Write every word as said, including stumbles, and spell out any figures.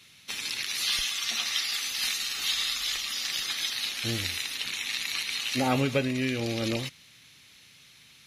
Hmm. Naamoy ba ninyo yung ano?